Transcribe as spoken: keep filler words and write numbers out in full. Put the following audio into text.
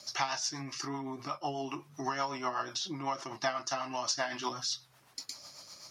passing through the old rail yards north of downtown Los Angeles.